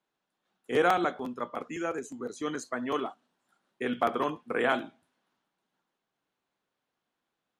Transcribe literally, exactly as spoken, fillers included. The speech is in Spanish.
Era la contrapartida de su versión española, El padrón real.